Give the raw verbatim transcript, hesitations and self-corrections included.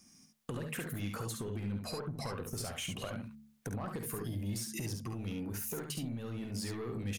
Electric vehicles will be an important part of this action plan. The market for E Vs is booming, with thirteen million zero-emission